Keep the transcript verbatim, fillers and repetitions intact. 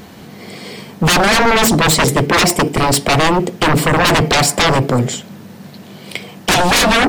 Venien unes bosses de plàstic transparent en forma de pasta o de pols. El iaia